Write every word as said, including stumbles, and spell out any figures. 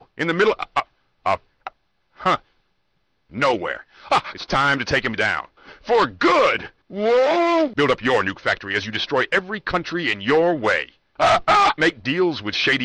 In the middle of... Uh, uh, huh. Nowhere. Ah, it's time to take him down. For good! Whoa! Build up your nuke factory as you destroy every country in your way. Ah, ah, make deals with shady